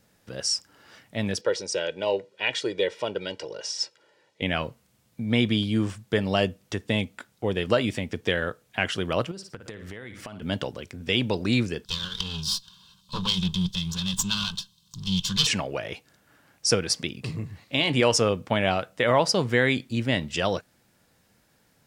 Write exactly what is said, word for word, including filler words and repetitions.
this. And this person said, no, actually they're fundamentalists. You know, maybe you've been led to think, or they've let you think that they're actually relativists, but they're very fundamental. Like they believe that there is a way to do things and it's not the traditional way, so to speak. Mm-hmm. And he also pointed out they're also very evangelical.